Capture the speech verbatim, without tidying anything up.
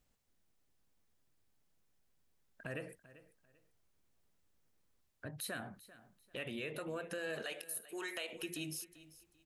अरे अच्छा, यार ये तो बहुत लाइक स्कूल टाइप की चीज